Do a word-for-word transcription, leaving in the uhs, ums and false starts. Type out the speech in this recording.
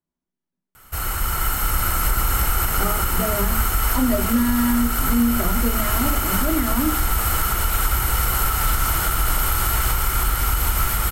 Ờ, rồi ông định uh, chọn trường nào á, thế nào á?